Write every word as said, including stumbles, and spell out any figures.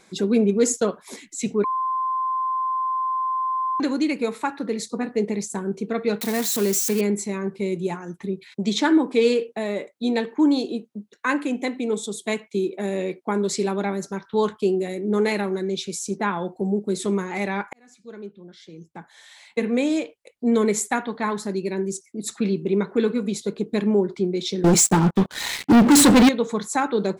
Quindi questo sicuramente. Devo dire che ho fatto delle scoperte interessanti proprio attraverso le esperienze anche di altri. Diciamo che eh, in alcuni, anche in tempi non sospetti, eh, quando si lavorava in smart working, eh, non era una necessità o comunque insomma era, era sicuramente una scelta. Per me non è stato causa di grandi squilibri, ma quello che ho visto è che per molti invece lo è stato. In questo periodo forzato da